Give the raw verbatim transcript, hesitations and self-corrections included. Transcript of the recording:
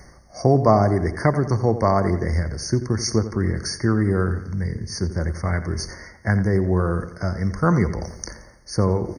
whole body. They covered the whole body. They had a super slippery exterior made of synthetic fibers, and they were uh, impermeable. So